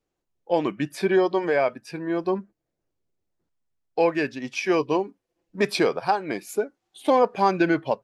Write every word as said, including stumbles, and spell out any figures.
Onu bitiriyordum veya bitirmiyordum. O gece içiyordum, bitiyordu. Her neyse. Sonra pandemi pat